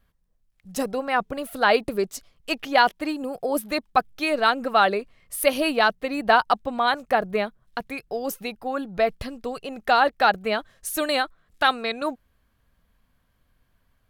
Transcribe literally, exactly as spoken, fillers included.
ਜਦੋਂ ਮੈਂ ਆਪਣੀ ਫ਼ਲਾਈਟ ਵਿੱਚ ਇੱਕ ਯਾਤਰੀ ਨੂੰ ਉਸ ਦੇ ਪੱਕੇ ਰੰਗ ਵਾਲੇ ਸਹਿ ਯਾਤਰੀ ਦਾ ਅਪਮਾਨ ਕਰਦੀਆਂ ਅਤੇ ਉਸ ਦੇ ਕੋਲ ਬੈਠਣ ਤੋਂ ਇਨਕਾਰ ਕਰਦੀਆਂ ਸੁਣਿਆ ਤਾਂ ਮੈਨੂੰ